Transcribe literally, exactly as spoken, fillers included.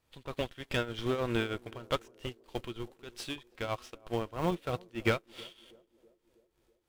ne sont pas convaincus qu'un joueur ne comprenne pas que cette technique repose beaucoup là-dessus, car ça pourrait vraiment lui faire du dégât.